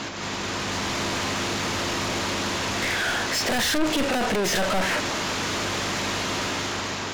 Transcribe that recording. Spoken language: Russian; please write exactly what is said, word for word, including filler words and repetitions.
Страшилки про призраков.